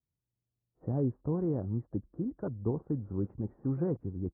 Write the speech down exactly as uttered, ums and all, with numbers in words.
Ця історія містить кілька досить звичних сюжетів, які